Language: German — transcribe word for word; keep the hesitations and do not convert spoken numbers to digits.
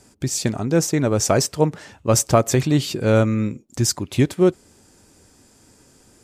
bisschen anders sehen, aber sei es drum, was tatsächlich ähm, diskutiert wird,